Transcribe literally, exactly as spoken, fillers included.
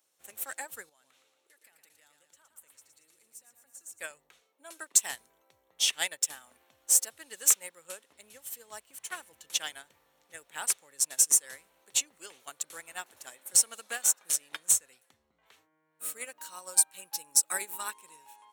Something for everyone. You're counting down the top things to do in San Francisco. Number ten. Chinatown. Step into this neighborhood and you'll feel like you've traveled to China. No passport is necessary, but you will want to bring an appetite for some of the best cuisine in the city. Frida Kahlo's paintings are evocative,